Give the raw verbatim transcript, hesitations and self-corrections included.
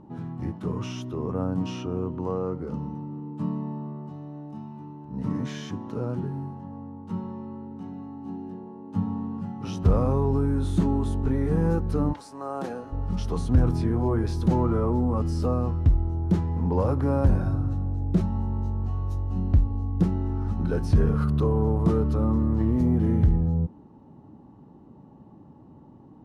И то, что раньше благом не считали. Ждал Иисус при этом, зная, что смерть его есть воля у Отца благая для тех, кто в этом мире